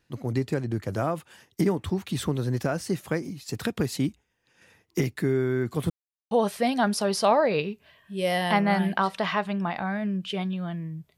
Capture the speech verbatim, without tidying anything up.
Donc on déterre les deux cadavres et on trouve qu'ils sont dans un état assez frais, c'est très précis. Et que quand on... Poor thing, I'm so sorry. Yeah. And then right. after having my own genuine